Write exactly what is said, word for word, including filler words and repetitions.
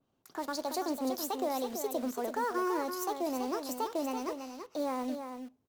Quand je mangeais quelque chose, je me disais, mais tu sais que les glucides, c'est bon pour le corps, hein, tu sais que nanana, tu sais que nanana. Et euh...